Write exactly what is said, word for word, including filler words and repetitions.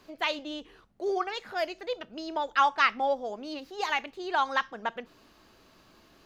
ใจดีกูนะไม่เคยได้จะได้แบบมีโมเอาอากาศโมโหมีที่อะไรเป็นที่รองรับเหมือนแบบเป็น